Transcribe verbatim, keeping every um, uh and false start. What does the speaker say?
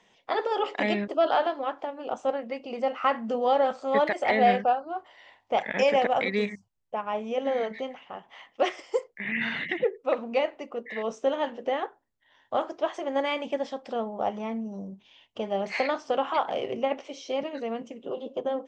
انا بقى رحت ايوه. جبت بقى القلم وقعدت اعمل اثار الرجل ده لحد ورا خالص، ابقى تتقلها. فاهمه. تقيله بقى، كنت تتقليها. عيله تنحى. ف... فبجد كنت بوصلها البتاع، وانا كنت بحسب ان انا يعني كده شاطره، وقال يعني كده. بس انا الصراحه اللعب في الشارع زي ما انتي بتقولي كده